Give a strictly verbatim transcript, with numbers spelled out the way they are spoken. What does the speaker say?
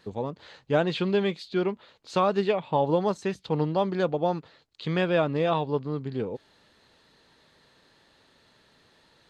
falan. Yani şunu demek istiyorum. Sadece havlama ses tonundan bile babam kime veya neye havladığını biliyor.